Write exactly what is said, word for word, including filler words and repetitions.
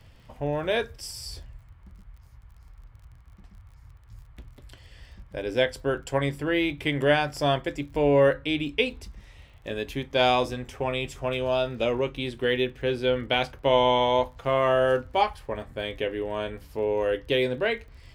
Hornets. That is Expert twenty-three. Congrats on fifty-four eighty-eight. And the two thousand twenty twenty-one The Rookies Graded Prism Basketball Card Box. Want to thank everyone for getting the break.